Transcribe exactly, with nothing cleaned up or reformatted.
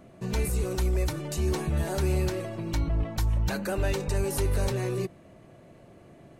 Mwenzio nimevutiwa na wewe, na kama itawezekana ni